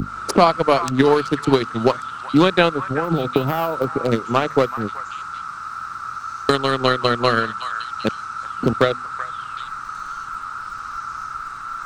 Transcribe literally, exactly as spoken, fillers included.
talk about your situation. What you went down this wormhole. So how? Okay, my question is: learn, learn, learn, learn, learn, and compress.